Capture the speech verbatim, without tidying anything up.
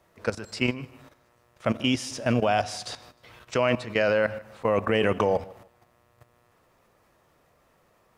because the team from East and West joined together for a greater goal.